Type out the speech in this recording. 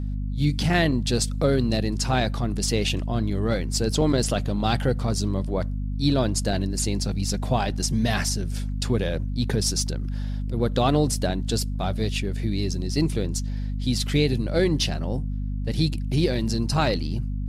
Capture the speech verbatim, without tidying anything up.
you can just own that entire conversation on your own. So it's almost like a microcosm of what Elon's done, in the sense of he's acquired this massive Twitter ecosystem. But what Donald's done, just by virtue of who he is and his influence, he's created an own channel that he he owns entirely,